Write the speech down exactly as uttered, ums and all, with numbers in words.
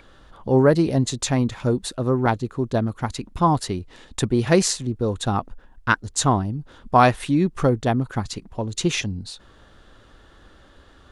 already entertained hopes of a radical Democratic Party to be hastily built up, at the time, by a few pro-democratic politicians.